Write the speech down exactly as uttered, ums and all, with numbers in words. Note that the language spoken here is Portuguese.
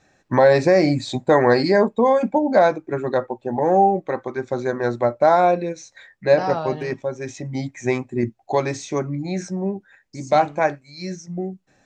Mas é isso. Então, aí eu tô empolgado pra jogar Pokémon, pra poder fazer as minhas batalhas, né, pra Da poder hora. fazer esse mix entre colecionismo e Sim. batalhismo.